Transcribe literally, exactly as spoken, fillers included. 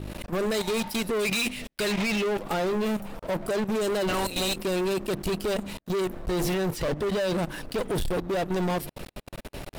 वरना यही चीज होगी, कल भी लोग आएंगे और कल भी है ना लोग यही कहेंगे कि ठीक है ये प्रेसिडेंट सेट हो जाएगा, क्या उस वक्त भी आपने माफ